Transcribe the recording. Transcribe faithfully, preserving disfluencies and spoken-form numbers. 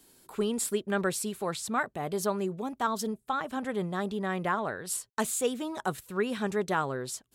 Queen Sleep Number C four Smart Bed is only one thousand five hundred ninety-nine dollars, a saving of three hundred dollars.